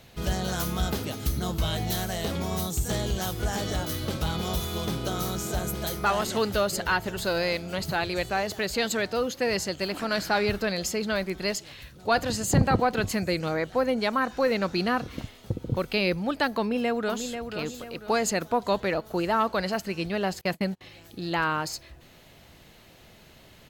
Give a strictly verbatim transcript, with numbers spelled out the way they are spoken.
De la mafia nos bañaremos en la playa. Vamos juntos hasta el Vamos juntos a hacer uso de nuestra libertad de expresión, sobre todo ustedes. El teléfono está abierto en el seis nueve tres, cuatro seis cero, cuatro ocho nueve. Pueden llamar, pueden opinar, porque multan con mil euros, con mil euros, que puede ser poco, pero cuidado con esas triquiñuelas que hacen las